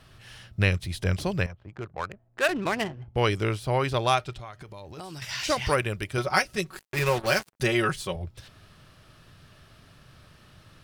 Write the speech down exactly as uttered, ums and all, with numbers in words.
Nancy Stencil. Nancy, good morning. Good morning. Boy, there's always a lot to talk about. Let's oh my gosh, jump yeah. right in because I think, you know, last day or so,